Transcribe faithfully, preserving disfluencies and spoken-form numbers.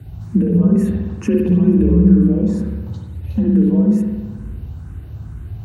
The voice, check the voice, the voice, and the voice.